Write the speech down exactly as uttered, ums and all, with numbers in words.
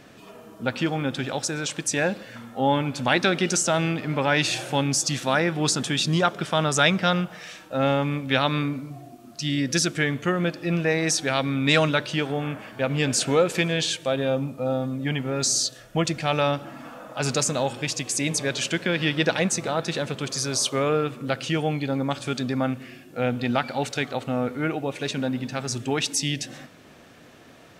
Lackierung natürlich auch sehr, sehr speziell. Und weiter geht es dann im Bereich von Steve Vai, wo es natürlich nie abgefahrener sein kann. Ähm, wir haben die Disappearing Pyramid Inlays, wir haben Neon-Lackierungen, wir haben hier ein Swirl-Finish bei der ähm, Universe Multicolor. Also das sind auch richtig sehenswerte Stücke. Hier jede einzigartig, einfach durch diese Swirl-Lackierung, die dann gemacht wird, indem man äh, den Lack aufträgt auf einer Öloberfläche und dann die Gitarre so durchzieht.